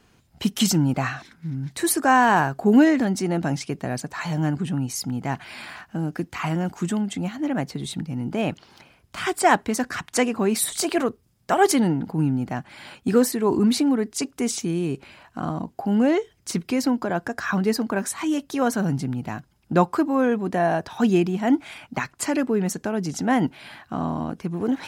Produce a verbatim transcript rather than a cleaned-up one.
빅퀴즈입니다. 음, 투수가 공을 던지는 방식에 따라서 다양한 구종이 있습니다. 어, 그 다양한 구종 중에 하나를 맞춰주시면 되는데 타자 앞에서 갑자기 거의 수직으로 떨어지는 공입니다. 이것으로 음식물을 찍듯이 어, 공을 집게 손가락과 가운데 손가락 사이에 끼워서 던집니다. 너클볼보다 더 예리한 낙차를 보이면서 떨어지지만 어, 대부분